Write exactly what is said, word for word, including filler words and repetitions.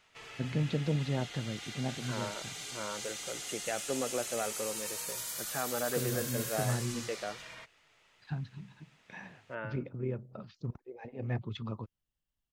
बंकिम चंद्र तो मुझे आता है भाई, इतना तो मुझे हाँ आता है। हाँ बिल्कुल ठीक है, आप तुम अगला सवाल करो मेरे से। अच्छा हमारा कोई बात रिवीजन चल नहीं, अब रहा है तुम्हारी। जीके का। अभी हाँ अभी अब, अब तुम्हारी बारी, अब मैं पूछूंगा कुछ।